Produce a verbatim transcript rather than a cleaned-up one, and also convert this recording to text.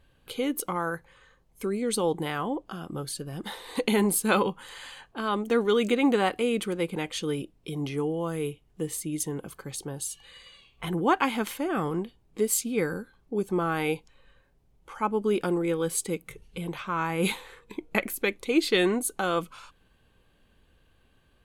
kids are three years old now, uh, most of them. And so um, they're really getting to that age where they can actually enjoy the season of Christmas. And what I have found this year with my probably unrealistic and high expectations of